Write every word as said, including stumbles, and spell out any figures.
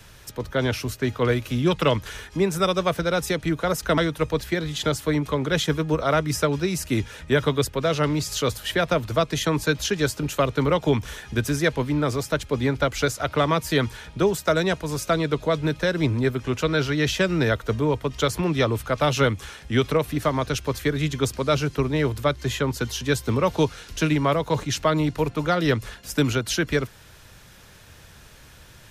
Spotkania szóstej kolejki jutro. Międzynarodowa Federacja Piłkarska ma jutro potwierdzić na swoim kongresie wybór Arabii Saudyjskiej jako gospodarza Mistrzostw Świata w dwa tysiące trzydziestym czwartym roku. Decyzja powinna zostać podjęta przez aklamację. Do ustalenia pozostanie dokładny termin, niewykluczone, że jesienny, jak to było podczas mundialu w Katarze. Jutro FIFA ma też potwierdzić gospodarzy turnieju w dwa tysiące trzydziestym roku, czyli Maroko, Hiszpanię i Portugalię, z tym, że trzy pierwsze